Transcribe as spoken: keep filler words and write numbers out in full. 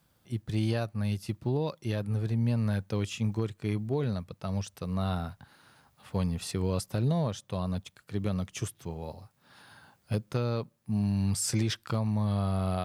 и приятно, и тепло, и одновременно это очень горько и больно, потому что на фоне всего остального, что она как ребенок чувствовала, это м, слишком